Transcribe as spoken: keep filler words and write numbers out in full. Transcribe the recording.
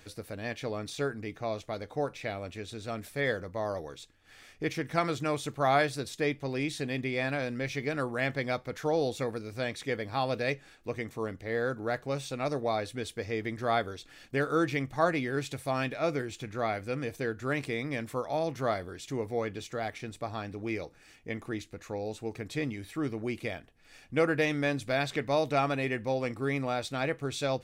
The financial uncertainty caused by the court challenges is unfair to borrowers. It should come as no surprise that state police in Indiana and Michigan are ramping up patrols over the Thanksgiving holiday, looking for impaired, reckless, and otherwise misbehaving drivers. They're urging partiers to find others to drive them if they're drinking, and for all drivers to avoid distractions behind the wheel. Increased patrols will continue through the weekend. Notre Dame men's basketball dominated Bowling Green last night at Purcell